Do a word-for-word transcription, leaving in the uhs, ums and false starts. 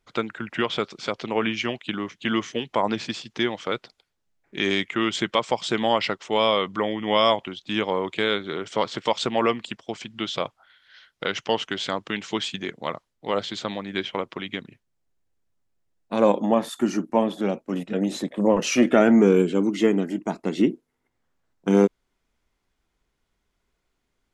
certaines cultures, cer- certaines religions qui le, qui le font par nécessité en fait, et que c'est pas forcément à chaque fois euh, blanc ou noir de se dire euh, ok euh, for- c'est forcément l'homme qui profite de ça. Euh, je pense que c'est un peu une fausse idée. Voilà, voilà, c'est ça mon idée sur la polygamie. Alors, moi, ce que je pense de la polygamie, c'est que bon, je suis quand même, euh, j'avoue que j'ai un avis partagé. Euh,